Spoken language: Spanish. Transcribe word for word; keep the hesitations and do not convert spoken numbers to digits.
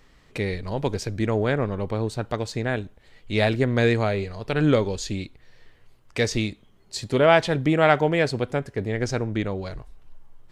que no, porque ese es vino bueno, no lo puedes usar para cocinar. Y alguien me dijo ahí, no, tú eres loco, si, que si, si tú le vas a echar vino a la comida, supuestamente que tiene que ser un vino bueno.